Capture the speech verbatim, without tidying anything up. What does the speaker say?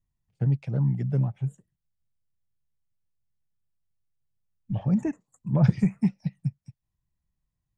فاهم الكلام جدا وهتحس. ما هو انت ما